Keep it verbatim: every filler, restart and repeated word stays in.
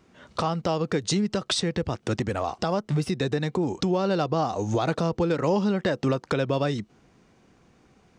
කාන්තාවක ජීවිතක්ෂයට පත්ව තිබෙනවා. තවත් විසි දෙදෙනෙකු තුවාල ලබා වරකාපොළ රෝහලට ඇතුළත් කළ බවයි